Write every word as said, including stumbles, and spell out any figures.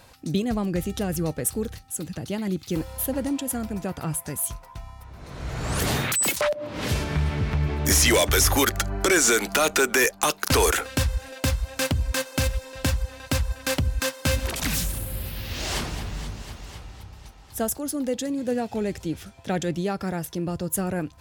Bine v-am găsit la Ziua pe scurt, sunt Tatiana Lipkin. Să vedem ce s-a întâmplat astăzi. Ziua pe scurt, prezentată de Actor. S-a scurs un deceniu de la Colectiv, tragedia care a schimbat o țară.